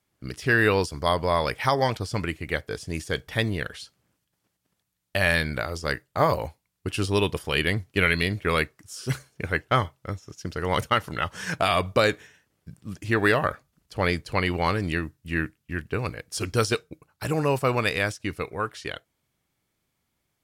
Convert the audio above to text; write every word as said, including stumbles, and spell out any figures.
materials and blah, blah, like how long till somebody could get this? And he said ten years. And I was like, oh, which was a little deflating. You know what I mean? You're like, it's, you're like, oh, that seems like a long time from now. Uh, but here we are, twenty twenty-one, and you're, you're, you're doing it. So does it, I don't know if I want to ask you if it works yet.